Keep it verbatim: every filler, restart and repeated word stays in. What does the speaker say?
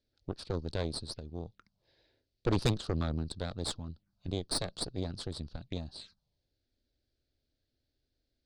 which fill the days as they walk. But he thinks for a moment about this one, and he accepts that the answer is in fact yes.